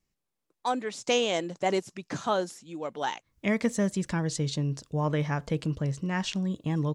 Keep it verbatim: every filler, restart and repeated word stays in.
understand that it's because you are Black. Erica says these conversations, while they have taken place nationally and locally,